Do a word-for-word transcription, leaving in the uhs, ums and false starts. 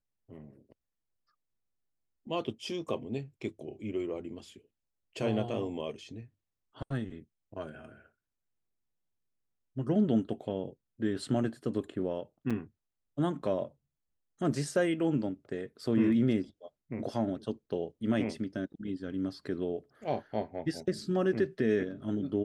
うん。まあ、あと中華もね、結構いろいろありますよ。チャイナタウンあもあるしね。あ、はい。はいはい。まあロンドンとかで住まれてた時は、うん、なんか、まあ実際ロンドンってそういうイうん、メージは、うん、ご飯はちょっといまうん。いちみたいなイメージありますけど、あ、ははは。実際住まれてうん、て、あの、ど